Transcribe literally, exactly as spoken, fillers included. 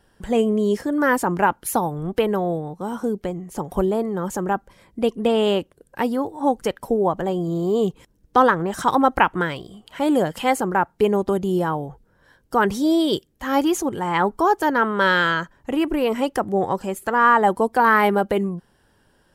เพลงนี้ขึ้นมาสำหรับสองเปียโนก็คือเป็นสองคนเล่นเนาะสำหรับเด็กๆอายุ หกเจ็ด ขวบอะไรอย่างนี้ตอนหลังเนี่ยเขาเอามาปรับใหม่ให้เหลือแค่สำหรับเปียโนตัวเดียวก่อนที่ท้ายที่สุดแล้วก็จะนำมาเรียบเรียงให้กับวงออร์เคสตราแล้วก็กลายมาเป็น